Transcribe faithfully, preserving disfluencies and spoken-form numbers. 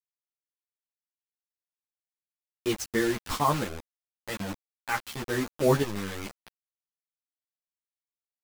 it's very common and actually very ordinary